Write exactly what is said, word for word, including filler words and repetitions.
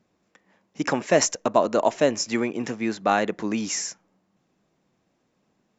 He confessed about the offence during interviews by the police.